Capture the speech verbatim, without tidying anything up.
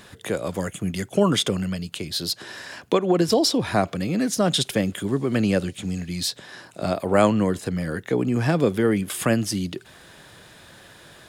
of our community, a cornerstone in many cases. But what is also happening, and it's not just Vancouver, but many other communities uh, around North America, when you have a very frenzied